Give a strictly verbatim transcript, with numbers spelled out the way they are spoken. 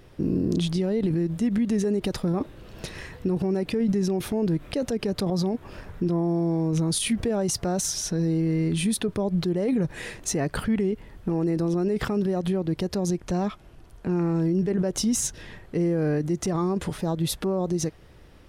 je dirais, les débuts des années quatre-vingts. Donc on accueille des enfants de quatre à quatorze ans dans un super espace, c'est juste aux portes de l'Aigle, c'est à Crulé, on est dans un écrin de verdure de quatorze hectares, un, une belle bâtisse et euh, des terrains pour faire du sport, des,